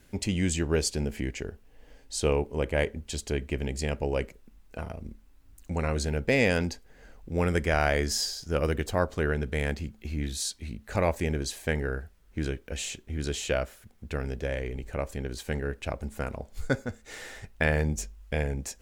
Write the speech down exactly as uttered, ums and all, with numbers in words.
to use your wrist in the future. So like I, just to give an example, like um, when I was in a band, one of the guys, the other guitar player in the band, he he's he cut off the end of his finger. He was a, a he was a chef during the day, and he cut off the end of his finger chopping fennel. and and